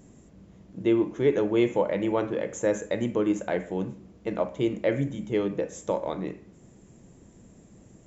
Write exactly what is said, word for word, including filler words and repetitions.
they would create a way for anyone to access anybody's iPhone and obtain every detail that's stored on it